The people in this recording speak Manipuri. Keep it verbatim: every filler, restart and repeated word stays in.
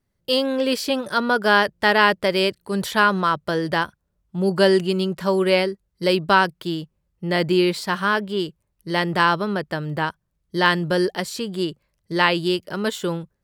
ꯏꯪ ꯂꯤꯁꯤꯡ ꯑꯃꯒ ꯇꯔꯥꯇꯔꯦꯠ ꯀꯨꯟꯊ꯭ꯔꯥꯃꯥꯄꯜꯗ ꯃꯨꯘꯜꯒꯤ ꯅꯤꯡꯊꯧꯔꯦꯜ ꯂꯩꯕꯥꯛꯀꯤ ꯅꯥꯗꯤꯔ ꯁꯥꯍꯒꯤ ꯂꯥꯟꯗꯥꯕ ꯃꯇꯝꯗ ꯂꯥꯟꯕꯜ ꯑꯁꯤꯒꯤ ꯂꯥꯏꯌꯦꯛ ꯑꯃꯁꯨꯡ